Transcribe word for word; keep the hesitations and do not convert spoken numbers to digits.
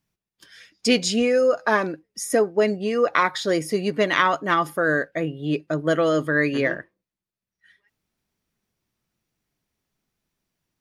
Did you, um, so when you actually, so you've been out now for a year, a little over a year.